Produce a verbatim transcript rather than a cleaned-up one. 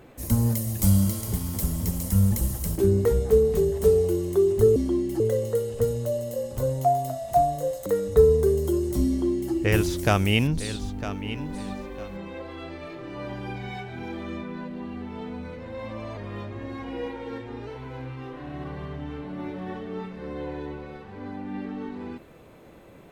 Els camins, els camins,